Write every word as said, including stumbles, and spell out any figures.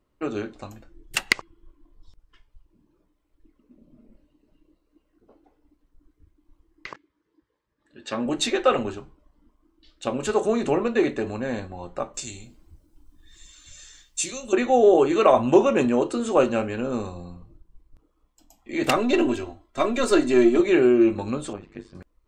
도 예쁘다 합니다. 장구 치겠다는 거죠. 장구 쳐도 공이 돌면 되기 때문에 뭐 딱히 지금 그리고 이걸 안 먹으면요 어떤 수가 있냐면은 이게 당기는 거죠. 당겨서 이제 여기를 먹는 수가 있겠습니다.